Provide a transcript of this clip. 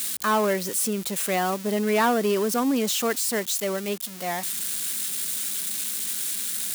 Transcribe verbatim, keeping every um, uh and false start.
Hours it seemed to Frale, but in reality it was only a short search they were making there.